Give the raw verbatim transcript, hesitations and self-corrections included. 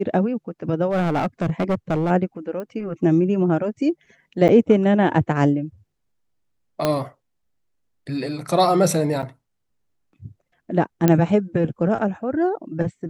أوي، وكنت بادوّر على أكتر حاجة تطلّع لي قدراتي وتنمّي لي مهاراتي، لقيت إن أنا أتعلّم. اه، ال- القراءة مثلا يعني. لأ، أنا باحب القراءة الحُرة، بس